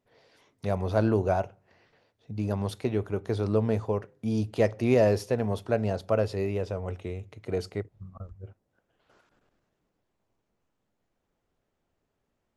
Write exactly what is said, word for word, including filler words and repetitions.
digamos, al lugar. Digamos que yo creo que eso es lo mejor. ¿Y qué actividades tenemos planeadas para ese día, Samuel? ¿Qué, qué crees que podemos hacer?